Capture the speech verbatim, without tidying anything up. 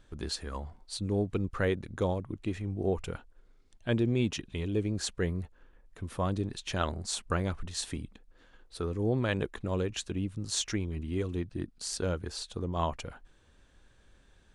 of this hill, Saint Alban prayed that God would give him water, and immediately a living spring, confined in its channel, sprang up at his feet, so that all men acknowledged that even the stream had yielded its service to the martyr.